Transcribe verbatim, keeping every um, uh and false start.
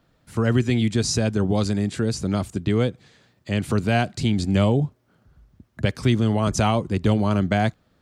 For everything you just said, there wasn't interest enough to do it. And for that, teams know that Cleveland wants out. They don't want him back.